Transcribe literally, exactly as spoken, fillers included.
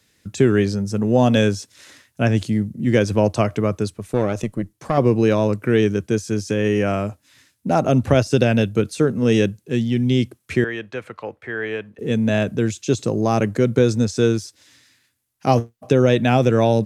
Two reasons. And one is, and I think you you guys have all talked about this before, I think we probably all agree that this is a uh, not unprecedented, but certainly a, a unique period, difficult period, in that there's just a lot of good businesses out there right now that are all